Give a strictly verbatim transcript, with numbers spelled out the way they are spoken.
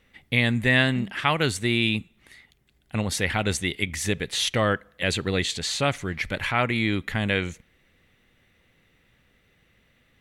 And then how does the, I don't want to say how does the exhibit start as it relates to suffrage, but how do you kind of